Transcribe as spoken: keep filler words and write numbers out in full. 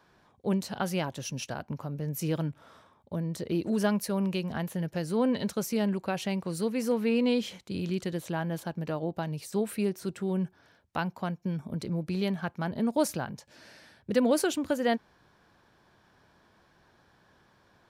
und asiatischen Staaten kompensieren. Und E U-Sanktionen gegen einzelne Personen interessieren Lukaschenko sowieso wenig. Die Elite des Landes hat mit Europa nicht so viel zu tun. Bankkonten und Immobilien hat man in Russland. Mit dem russischen Präsidenten